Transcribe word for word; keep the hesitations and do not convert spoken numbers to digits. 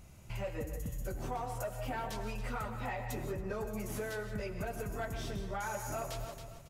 Heaven, the cross of Calvary compacted with no reserve, may resurrection rise up